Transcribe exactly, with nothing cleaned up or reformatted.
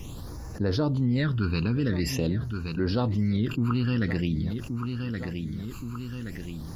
La jardinière devait laver la vaisselle, le jardinier ouvrirait la grille, ouvrirait la grille, ouvrirait la grille.